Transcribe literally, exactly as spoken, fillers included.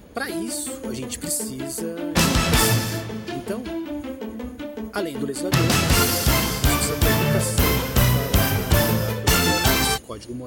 Para isso, a gente precisa... Então, além do legislador, precisa da educação, para o código moral.